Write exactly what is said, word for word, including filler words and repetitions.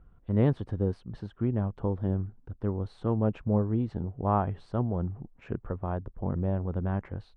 In answer to this, Missus Greenough told him that there was so much more reason why someone should provide the poor man with a mattress.